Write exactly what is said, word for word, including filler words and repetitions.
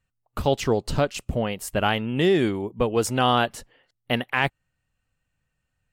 cultural touch points that I knew, but was not an act